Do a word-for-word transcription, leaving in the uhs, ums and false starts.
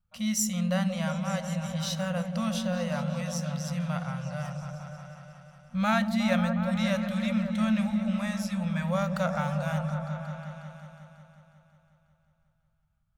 Kisi ndani ya maji ni ishara tosha ya mwezi mzima angani. Maji yametulia tuli mtoni huku mwezi umewaka angani.